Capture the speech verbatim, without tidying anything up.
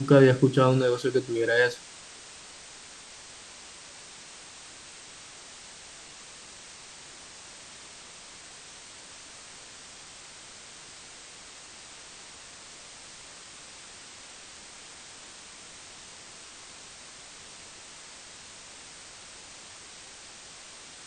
Nunca había escuchado un negocio que tuviera eso.